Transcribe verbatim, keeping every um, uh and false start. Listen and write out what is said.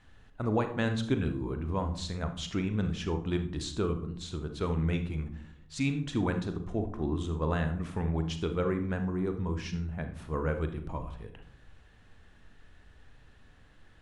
and the white man's canoe, advancing upstream in the short-lived disturbance of its own making, seemed to enter the portals of a land from which the very memory of motion had forever departed.